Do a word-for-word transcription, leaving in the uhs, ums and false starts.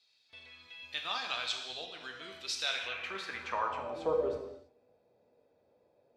An ionizer will only remove the static electricity charge on the surface